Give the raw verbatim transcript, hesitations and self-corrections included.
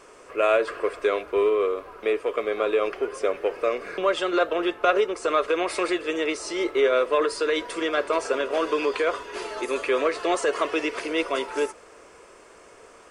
Plage, profiter un peu, euh, mais il faut quand même aller en groupe, c'est important. Moi je viens de la banlieue de Paris, donc ça m'a vraiment changé de venir ici et euh, voir le soleil tous les matins, ça met vraiment le baume au cœur. Et donc euh, moi j'ai tendance à être un peu déprimé quand il pleut.